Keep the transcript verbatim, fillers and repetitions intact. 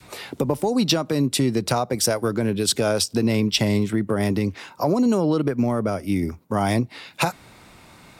But before we jump into the topics that we're going to discuss, the name change, rebranding, I want to know a little bit more about you, Brian. How,